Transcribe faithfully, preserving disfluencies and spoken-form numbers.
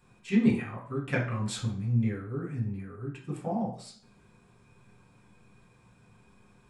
Ginny, however, kept on swimming nearer and nearer to the falls.